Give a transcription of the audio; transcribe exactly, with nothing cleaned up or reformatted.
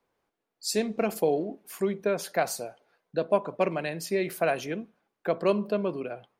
Sempre fou fruita escassa, de poca permanència i fràgil, que prompte madura.